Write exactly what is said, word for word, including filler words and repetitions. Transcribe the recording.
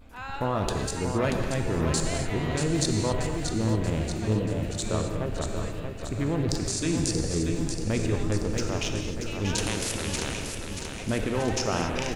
Prior to the great paper race, babies and bottles long hands learn about to start paper. If you want to succeed, make your paper crush. Make it all train.